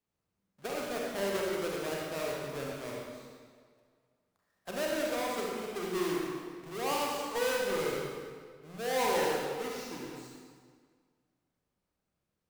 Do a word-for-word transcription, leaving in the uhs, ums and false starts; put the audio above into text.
Those that called us with a lifestyle of condemned others. And then there's also people who gloss over moral issues